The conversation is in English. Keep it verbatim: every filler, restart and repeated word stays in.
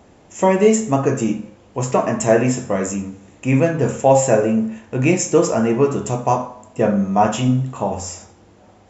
Friday's market dip was not entirely surprising given the forced selling against those unable to top up their margin calls.